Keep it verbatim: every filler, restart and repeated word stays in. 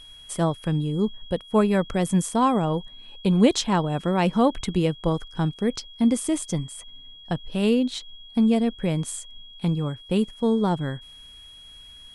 self from you, but for your present sorrow, in which, however, I hope to be of both comfort and assistance, a page and yet a prince, and your faithful lover.